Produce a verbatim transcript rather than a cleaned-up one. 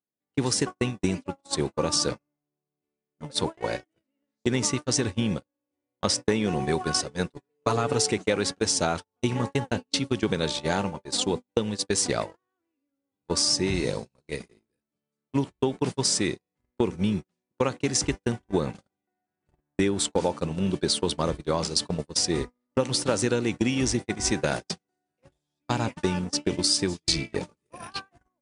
que você tem dentro do seu coração. Não sou poeta e nem sei fazer rima, mas tenho no meu pensamento palavras que quero expressar em uma tentativa de homenagear uma pessoa tão especial. Você é uma guerreira. Lutou por você, por mim, por aqueles que tanto ama. Deus coloca no mundo pessoas maravilhosas como você para nos trazer alegrias e felicidade. Parabéns pelo seu dia, mulher.